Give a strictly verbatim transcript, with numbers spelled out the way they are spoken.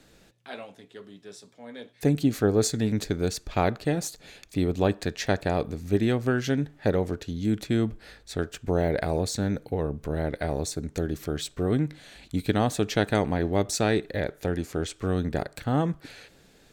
I don't think you'll be disappointed. Thank you for listening to this podcast. If you would like to check out the video version, head over to YouTube, search Brad Allison or Brad Allison thirty-first Brewing. You can also check out my website at thirty first brewing dot com.